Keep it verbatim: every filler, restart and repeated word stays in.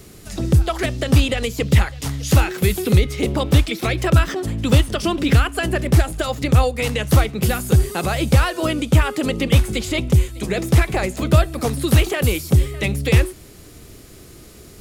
Doch Rap dann wieder nicht im Takt. Schwach, willst du mit Hip-Hop wirklich weitermachen? Du willst doch schon Pirat sein seit dem Pflaster auf dem Auge in der zweiten Klasse. Aber egal wohin die Karte mit dem X dich schickt, du rappst Kacke, ist wohl Gold bekommst du sicher nicht. Denkst du ernst?